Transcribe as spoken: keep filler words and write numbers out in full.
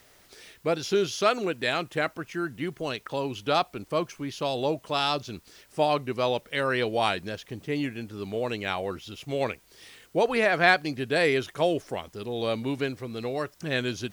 But as soon as the sun went down, temperature, dew point closed up, and folks, we saw low clouds and fog develop area-wide, and that's continued into the morning hours this morning. What we have happening today is a cold front that'll uh, move in from the north, and as it